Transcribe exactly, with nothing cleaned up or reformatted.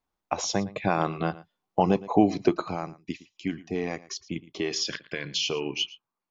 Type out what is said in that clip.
À Saint-Cannes, on éprouve de grandes difficultés à expliquer certaines choses.